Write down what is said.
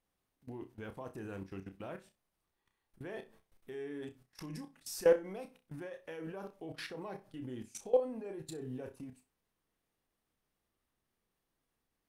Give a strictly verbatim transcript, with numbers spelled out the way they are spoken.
bu vefat eden çocuklar. Ve e, çocuk sevmek ve evlat okşamak gibi son derece latif,